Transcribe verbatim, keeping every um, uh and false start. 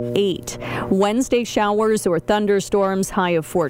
eight. Wednesday showers or thunderstorms, high of fourteen.